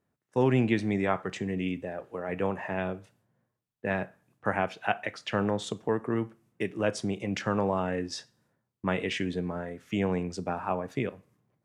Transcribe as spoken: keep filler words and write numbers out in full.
Floating gives me the opportunity that where I don't have that perhaps external support group, it lets me internalize my issues and my feelings about how I feel.